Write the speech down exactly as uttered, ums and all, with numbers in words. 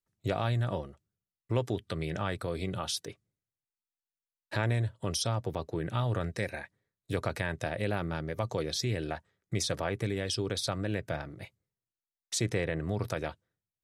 ja aina on, loputtomiin aikoihin asti. Hänen on saapuva kuin auran terä, joka kääntää elämäämme vakoja siellä, missä vaiteliaisuudessamme lepäämme. Siteiden murtaja,